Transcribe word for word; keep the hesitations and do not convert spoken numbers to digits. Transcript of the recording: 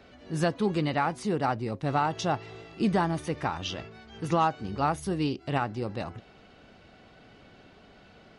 Za tu generaciju radio pevača i danas se kaže: zlatni glasovi Radio Beograd.